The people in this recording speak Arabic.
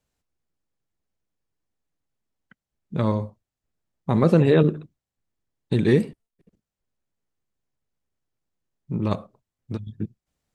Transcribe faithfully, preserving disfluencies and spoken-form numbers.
اه. عامة هي ال- الايه؟ لا. ده